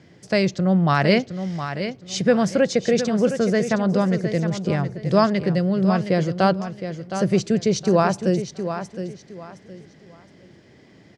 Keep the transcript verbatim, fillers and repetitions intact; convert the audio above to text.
Ești un om mare, ești un om mare și pe măsură ce crești în vârstă îți dai seama, Doamne, câte nu știam. Doamne, cât de mult m-ar fi ajutat să fi știut ce știu astăzi.